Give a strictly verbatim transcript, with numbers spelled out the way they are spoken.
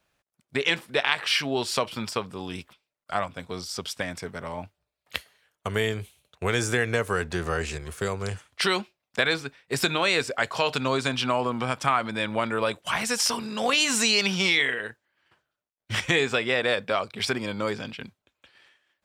the inf- the actual substance of the leak, I don't think was substantive at all. I mean, when is there never a diversion? You feel me? True. That is, it's the noise. I call it the noise engine all the time and then wonder, like, why is it so noisy in here? It's like, yeah, that dog, you're sitting in a noise engine.